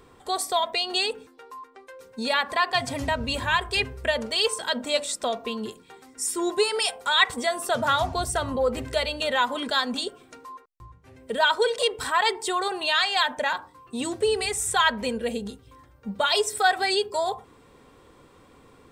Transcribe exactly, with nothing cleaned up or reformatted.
को सौंपेंगे। यात्रा का झंडा बिहार के प्रदेश अध्यक्ष सौंपेंगे। सूबे में आठ जनसभाओं को संबोधित करेंगे राहुल गांधी। राहुल की भारत जोड़ो न्याय यात्रा यूपी में सात दिन रहेगी। बाईस फरवरी को